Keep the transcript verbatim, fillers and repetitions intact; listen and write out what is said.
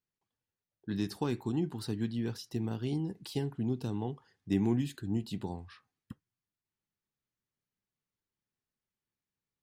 Le détroit est connu pour sa biodiversité marine qui inclut notamment des mollusques nudibranches.